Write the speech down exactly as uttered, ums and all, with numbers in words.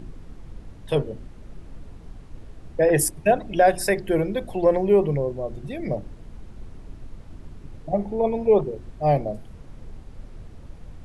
Tabii. Ya eskiden ilaç sektöründe kullanılıyordu normalde, değil mi? Ben kullanılıyordu. Aynen.